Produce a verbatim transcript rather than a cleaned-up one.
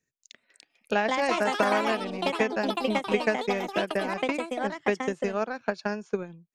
Lasai eta zabalaren hilketan inplikazioa izateagatik espetxe zigorra jasan zuen.